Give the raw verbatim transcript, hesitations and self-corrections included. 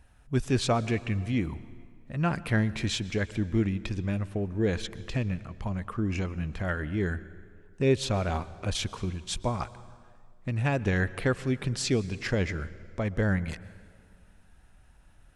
With this object in view, and not caring to subject their booty to the manifold risk attendant upon a cruise of an entire year, they had sought out a secluded spot, and had there carefully concealed the treasure by burying it.